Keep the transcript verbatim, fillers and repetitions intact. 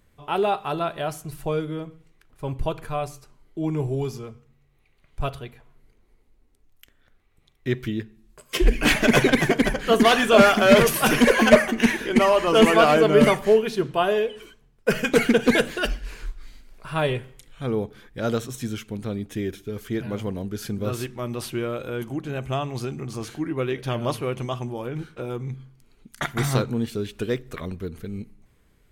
aller, allerersten Folge vom Podcast Ohne Hose. Patrick. Epi. Das war dieser, äh, genau, das, das war, war dieser metaphorische Ball. Hi. Hallo. Ja, das ist diese Spontanität. Da fehlt ja. manchmal noch ein bisschen was. Da sieht man, dass wir äh, gut in der Planung sind und uns das gut überlegt haben, ja. was wir heute machen wollen. Ähm, ich wusste halt nur nicht, dass ich direkt dran bin. Wenn